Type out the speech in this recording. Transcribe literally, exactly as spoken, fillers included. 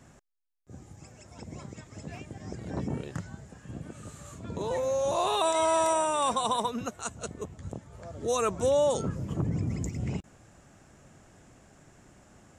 Oh no! What a ball!